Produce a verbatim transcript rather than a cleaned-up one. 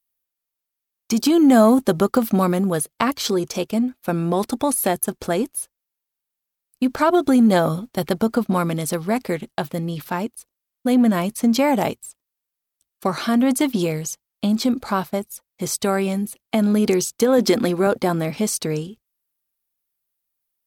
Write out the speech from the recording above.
Did you know the Book of Mormon was actually taken from multiple sets of plates? You probably know that the Book of Mormon is a record of the Nephites, Lamanites, and Jaredites. For hundreds of years, ancient prophets, historians, and leaders diligently wrote down their history.